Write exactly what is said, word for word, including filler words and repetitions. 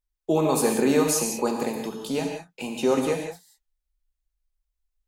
Unos del Río se encuentra en Turquía, en Georgia,